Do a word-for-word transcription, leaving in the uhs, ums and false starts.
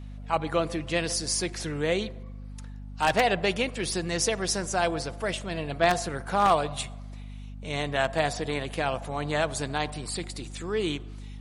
I'll be going through Genesis six through eight. I've had a big interest in this ever since I was a freshman in Ambassador College in uh, Pasadena, California. That was in nineteen sixty-three.